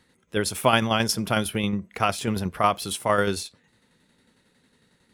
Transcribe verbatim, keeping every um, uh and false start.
there's a fine line sometimes between costumes and props as far as